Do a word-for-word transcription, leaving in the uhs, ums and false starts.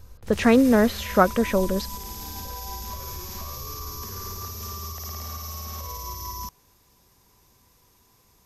The trained nurse shrugged her shoulders.